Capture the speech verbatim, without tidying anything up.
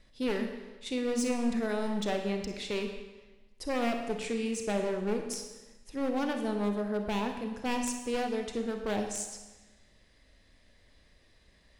Here, she resumed her own gigantic shape, tore up the trees by their roots, threw one of them over her back, and clasped the other to her breast.